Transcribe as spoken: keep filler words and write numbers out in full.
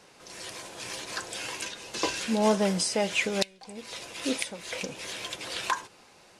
more than saturated. It's okay.